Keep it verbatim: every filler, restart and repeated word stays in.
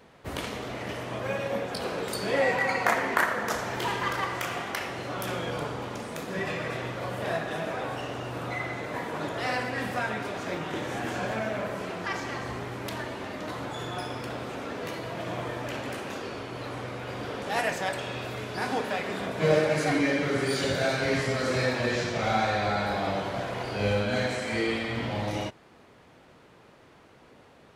Következő mérkőzésre elkészül az egyes pályán a Next Game